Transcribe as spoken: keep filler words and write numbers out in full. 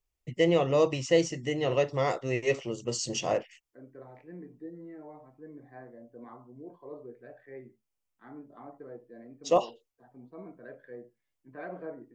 الدنيا ولا هو بيسايس الدنيا لغاية ما عقده يخلص، بس مش عارف. انت لا هتلم الدنيا ولا هتلم الحاجه، انت مع الجمهور خلاص بقيت لعيب خايف. عامل عملت بقيت يعني، انت ما صح. بقيت تحت مسمى انت لعيب خايف. انت لعيب غبي.